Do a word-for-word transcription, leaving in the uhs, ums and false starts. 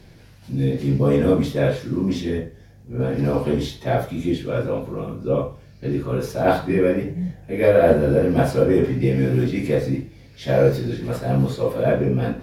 این با اینا بیشتر شروع میشه و اینا خیلی تفکیکش و از آنفلوانزا خیلی کار سختیه، ولی اگر از نظر مسائل اپیدمیولوژی کسی شرایطی داشته مثلا مسافرت به من